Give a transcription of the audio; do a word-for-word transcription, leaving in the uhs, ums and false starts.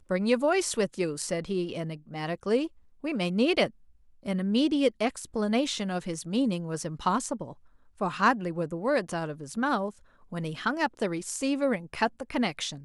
"Bring your voice with you," said he enigmatically. "We may need it." An immediate explanation of his meaning was impossible, for hardly were the words out of his mouth when he hung up the receiver and cut the connection.